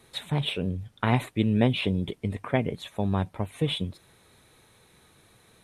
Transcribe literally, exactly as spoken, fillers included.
fashion, I have been mentioned in the credits for my proficiency.